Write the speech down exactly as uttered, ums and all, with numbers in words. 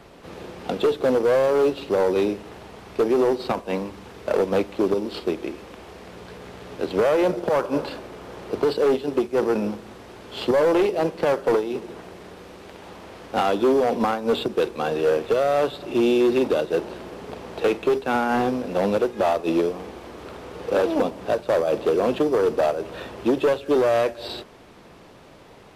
I'm just going to very slowly give you a little something that will make you a little sleepy. It's very important that this agent be given slowly and carefully. Now, you won't mind this a bit, my dear. Just easy does it. Take your time and don't let it bother you. That's, one, that's all right, dear. Don't you worry about it. You just relax.